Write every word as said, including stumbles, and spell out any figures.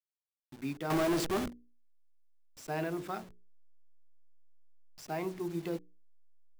beta minus one sine alpha sign to beta